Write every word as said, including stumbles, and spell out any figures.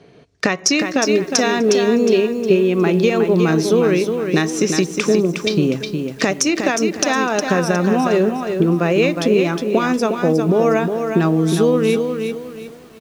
Katika mitaa minne yenye majengo mazuri na sisi tumo pia. Katika mtaa wa Kazamoyo, nyumba yetu ni ya kwanza kwa ubora na uzuri